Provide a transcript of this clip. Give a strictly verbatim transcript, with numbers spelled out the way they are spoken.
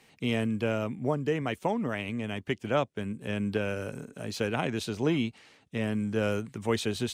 And um, one day my phone rang, and I picked it up, and, and uh, I said, "Hi, this is Lee." And uh, the voice says, "This